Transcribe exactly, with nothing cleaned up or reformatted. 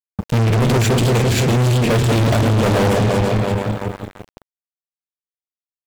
die mittelfristige Geschwindigkeit gegeneinander laufen.